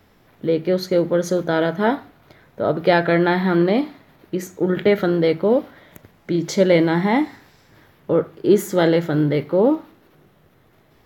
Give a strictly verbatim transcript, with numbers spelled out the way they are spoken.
लेके उसके ऊपर से उतारा था। तो अब क्या करना है, हमने इस उल्टे फंदे को पीछे लेना है और इस वाले फंदे को